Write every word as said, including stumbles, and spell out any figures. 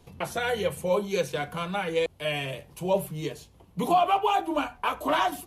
Asa ye four years ya kana ye eh twelve years because babo aduma akura